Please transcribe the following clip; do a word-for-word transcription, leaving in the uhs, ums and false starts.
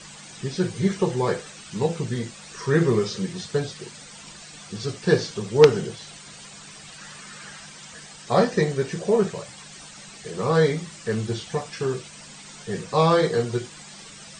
It's a gift of life, not to be frivolously dispensed with. It's a test of worthiness. I think that you qualify, and I am the structure, and I am the